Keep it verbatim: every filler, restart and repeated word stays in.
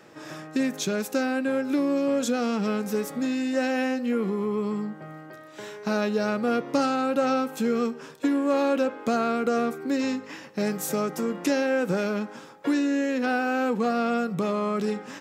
It's just an illusion, it's me and you. I am a part of you, you are a part of me, and so together we are one body.